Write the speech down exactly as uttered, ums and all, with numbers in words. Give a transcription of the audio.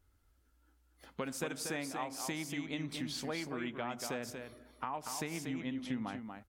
But instead of saying, I'll save you into slavery, God said, I'll save you into my